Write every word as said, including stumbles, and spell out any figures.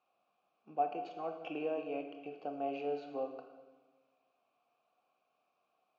But it's not clear yet if the measures work.